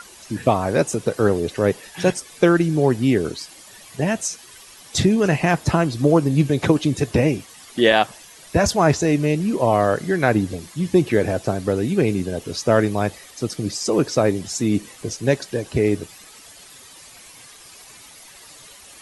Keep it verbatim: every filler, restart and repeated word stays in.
sixty-five. That's at the earliest, right? So that's thirty more years. That's two and a half times more than you've been coaching today. Yeah. That's why I say, man, you are, you're not even, you think you're at halftime, brother. You ain't even at the starting line. So it's going to be so exciting to see this next decade